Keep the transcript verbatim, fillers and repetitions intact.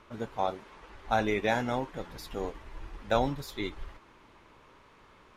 the call, Ali ran out of the store, down the street.